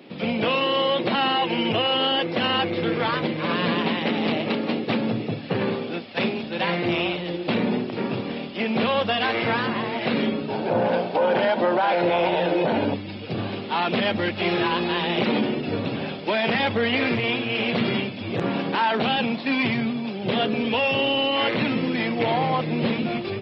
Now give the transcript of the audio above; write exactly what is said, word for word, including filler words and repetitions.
knows how much I try. The things that I can, you know that I try. Whatever I can, I'll never deny. Whenever you need me, I run to you. What more do you want me?